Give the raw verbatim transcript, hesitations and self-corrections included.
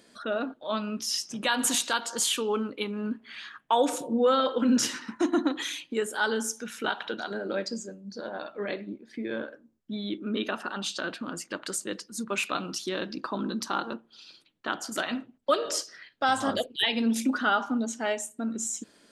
Und die ganze Stadt ist schon in Aufruhr und hier ist alles beflaggt und alle Leute sind äh, ready für die Mega-Veranstaltung. Also ich glaube, das wird super spannend, hier die kommenden Tage da zu sein. Und Basel hat auch einen eigenen Flughafen, das heißt, man ist